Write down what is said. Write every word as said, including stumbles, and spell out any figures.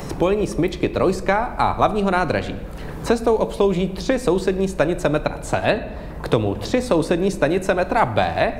spojení smyčky Trojská a hlavního nádraží. Cestou obslouží tři sousední stanice metra C, k tomu tři sousední stanice metra B